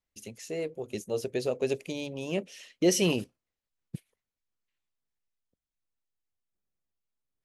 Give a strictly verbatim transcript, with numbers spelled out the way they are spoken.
Tem que ser, porque senão você pensa uma coisa pequenininha. E assim,